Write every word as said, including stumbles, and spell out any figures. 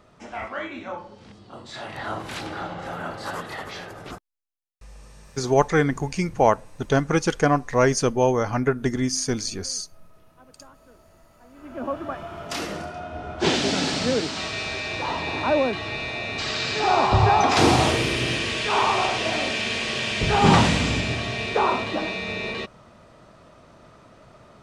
That radio. Outside help will come without outside attention. This is water in a cooking pot. The temperature cannot rise above one hundred degrees Celsius. I'm a doctor. I need to get hold of my... Dude, I was... Oh, no!